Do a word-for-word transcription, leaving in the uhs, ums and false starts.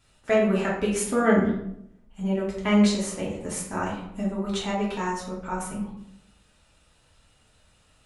Then we have Big Stern, and he looked anxiously at the sky over which heavy clouds were passing.